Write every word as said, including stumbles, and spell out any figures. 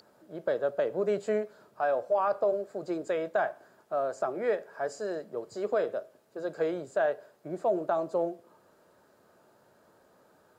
以北的北部地区，还有花东附近这一带，呃，赏月还是有机会的，就是可以在鱼凤当中